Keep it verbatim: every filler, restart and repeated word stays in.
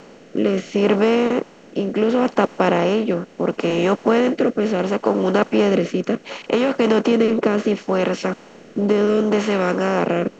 les sirve incluso hasta para ellos, porque ellos pueden tropezarse con una piedrecita. Ellos que no tienen casi fuerza, ¿de dónde se van a agarrar?